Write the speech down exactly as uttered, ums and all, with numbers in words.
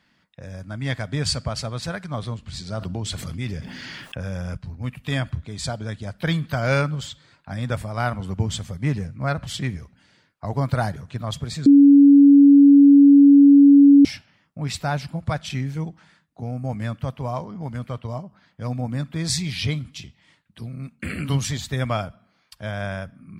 É, na minha cabeça passava, será que nós vamos precisar do Bolsa Família é, por muito tempo? Quem sabe daqui a trinta anos ainda falarmos do Bolsa Família? Não era possível. Ao contrário, o que nós precisamos é um estágio compatível com o momento atual, e o momento atual é um momento exigente de um, de um sistema é,